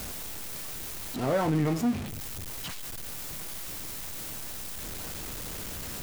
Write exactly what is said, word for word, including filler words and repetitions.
Ah ouais, en deux mille vingt-cinq.